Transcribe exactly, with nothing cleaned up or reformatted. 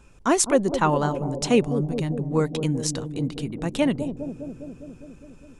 I spread the towel out on the table and began to work in the stuff indicated by Kennedy.